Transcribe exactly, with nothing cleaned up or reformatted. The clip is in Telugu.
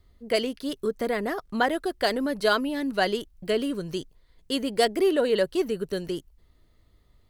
గలీకి ఉత్తరాన మరొక కనుమ జామియాన్ వాలీ గలీ ఉంది, ఇది గగ్రి లోయలోకి దిగుతుంది.